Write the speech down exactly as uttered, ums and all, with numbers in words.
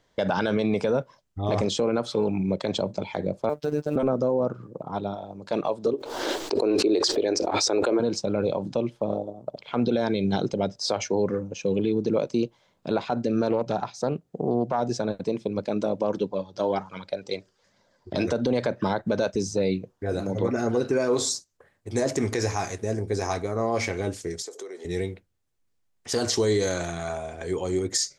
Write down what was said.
جدعانه مني كده. لكن اه. الشغل نفسه ما كانش افضل حاجه، فابتديت ان انا ادور على مكان افضل تكون فيه الاكسبيرينس احسن وكمان السالري افضل. فالحمد لله يعني نقلت بعد تسع شهور شغلي، ودلوقتي لحد ما الوضع احسن، وبعد سنتين في المكان ده برضه بدور على مكان تاني. انت الدنيا كانت معاك بدأت ازاي جدع. انا الموضوع؟ بدأ- انا بدات بقى، بص، اتنقلت من كذا حاجه اتنقلت من كذا حاجه. انا شغال في سوفت وير انجينيرنج، اشتغلت شويه يو اي يو اكس،